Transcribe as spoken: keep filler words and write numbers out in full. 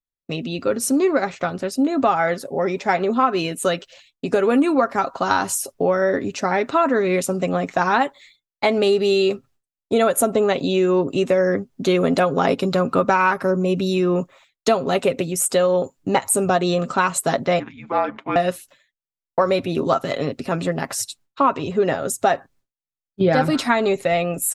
maybe you go to some new restaurants or some new bars, or you try new hobbies. Like you go to a new workout class, or you try pottery or something like that. And maybe, you know, it's something that you either do and don't like and don't go back, or maybe you don't like it, but you still met somebody in class that day that you vibed with, or maybe you love it and it becomes your next hobby. Who knows? But yeah, definitely try new things.